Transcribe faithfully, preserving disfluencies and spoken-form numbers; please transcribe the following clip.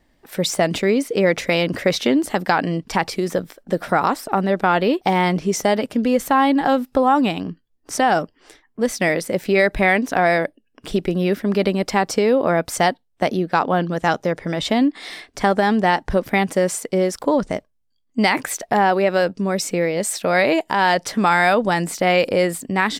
For centuries, Eritrean Christians have gotten tattoos of the cross on their body, and he said it can be a sign of belonging. So, listeners, if your parents are keeping you from getting a tattoo or upset that you got one without their permission, tell them that Pope Francis is cool with it. Next, uh, we have a more serious story. Uh, tomorrow, Wednesday, is National